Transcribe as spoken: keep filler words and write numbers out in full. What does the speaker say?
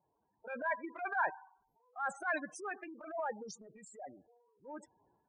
Продать, не продать. А, Сальвик, что это не продавать будешь на крестьяне? Ну,